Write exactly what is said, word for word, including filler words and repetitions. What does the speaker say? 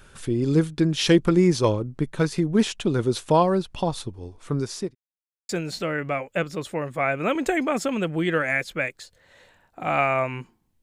He lived in Shapelizod because he wished to live as far as possible from the city. In the story about episodes four and five, and let me tell you about some of the weirder aspects. Um,